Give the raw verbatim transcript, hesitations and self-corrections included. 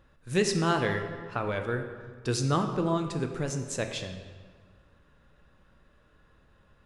This matter, however, does not belong to the present section.